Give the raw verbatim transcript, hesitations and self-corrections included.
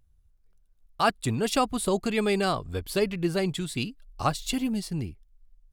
ఆ చిన్న shop సౌకర్యమైన website design చూసి ఆశ్చర్యమేసింది.